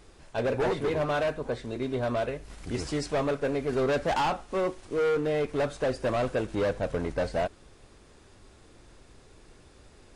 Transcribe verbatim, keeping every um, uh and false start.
अगर कश्मीर हमारा है तो कश्मीरी भी हमारे, इस चीज को अमल करने की जरूरत है। आपने एक लफ्ज का इस्तेमाल कल किया था पंडिता साहब,